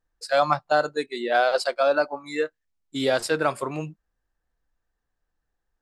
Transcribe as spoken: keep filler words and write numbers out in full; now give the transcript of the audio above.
se haga más tarde, que ya se acabe la comida y ya se transforma un